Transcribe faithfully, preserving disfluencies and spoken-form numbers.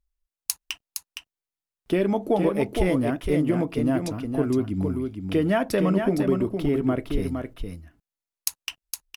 Ker mokwongo e Kenya en Jomo Kenyatta koluwe gi Moi. Kenyatta ema nokwongo bedo ker mar Kenya.